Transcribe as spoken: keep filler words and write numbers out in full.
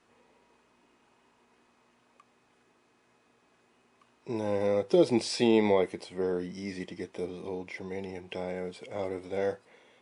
Now, it doesn't seem like it's very easy to get those old germanium diodes out of there.